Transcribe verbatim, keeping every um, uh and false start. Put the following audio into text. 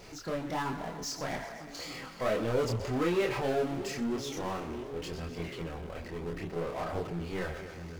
It's going down by the square. All right, now let's bring it home to astronomy, which is, I think, you know, I think what people are, are hoping to hear.